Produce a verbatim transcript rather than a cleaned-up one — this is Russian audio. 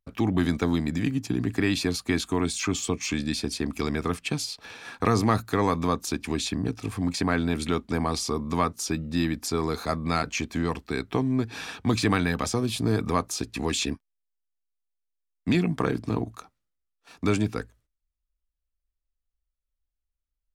турбовинтовыми двигателями, крейсерская скорость шестьсот шестьдесят семь километров в час, размах крыла двадцать восемь метров, максимальная взлетная масса двадцать девять целых одна четвертая тонны, максимальная посадочная двадцать восемь. Миром правит наука. Даже не так.